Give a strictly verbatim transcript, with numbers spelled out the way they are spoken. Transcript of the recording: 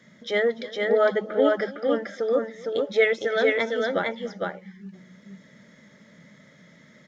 judged were the Greek consul in Jerusalem and his wife.